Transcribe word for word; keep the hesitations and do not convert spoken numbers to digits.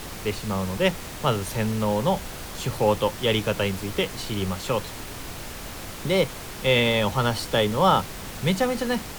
てしまうので、まず洗脳の手法とやり方について知りましょうと。で、えー、お話したいのはめちゃめちゃね